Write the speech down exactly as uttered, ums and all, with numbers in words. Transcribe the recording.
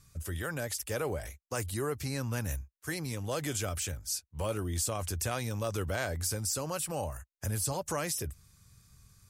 For your next getaway, like European linen, premium luggage options, buttery soft Italian leather bags, and so much more. And it's all priced at